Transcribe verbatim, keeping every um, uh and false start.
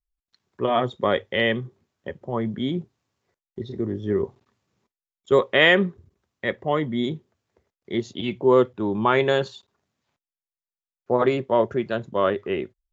plus by M at point B is equal to zero. So M at point B is equal to minus forty power three times by A.